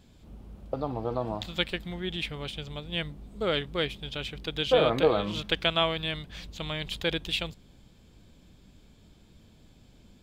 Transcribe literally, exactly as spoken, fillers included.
Wiadomo, wiadomo. To tak jak mówiliśmy właśnie, z, nie wiem, byłeś, byłeś w tym czasie wtedy, że, byłem, te, byłem. że te kanały, nie wiem, co mają cztery tysiące